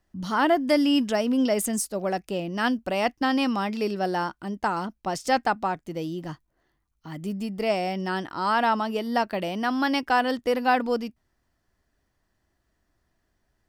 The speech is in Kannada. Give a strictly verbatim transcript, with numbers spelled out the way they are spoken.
ಭಾರತ್ದಲ್ಲಿ ಡ್ರೈವಿಂಗ್ ಲೈಸೆನ್ಸ್ ತಗೊಳಕ್ಕೆ ನಾನ್ ಪ್ರಯತ್ನನೇ ಮಾಡ್ಲಿಲ್ವಲ ಅಂತ ಪಶ್ಚಾತ್ತಾಪ ಆಗ್ತಿದೆ ಈಗ. ಅದಿದ್ದಿದ್ರೆ ನಾನ್ ಆರಾಮಾಗ್ ಎಲ್ಲಾ ಕಡೆ ನಮ್ಮನೆ ಕಾರಲ್ಲ್ ತಿರ್ಗಾಡ್ಬೋದಿತ್ತು.